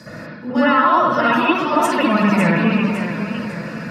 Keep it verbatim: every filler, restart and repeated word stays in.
Well, I can't possibly go to therapy.